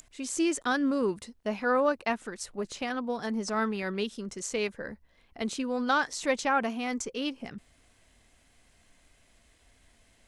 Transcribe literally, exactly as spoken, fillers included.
She sees unmoved the heroic efforts which Hannibal and his army are making to save her, and she will not stretch out a hand to aid him.